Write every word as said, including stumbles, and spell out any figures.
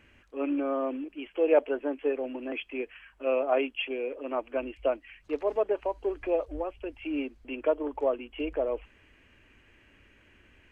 în uh, istoria prezenței românești uh, aici uh, în Afganistan. E vorba de faptul că oaspeții din cadrul coaliției care au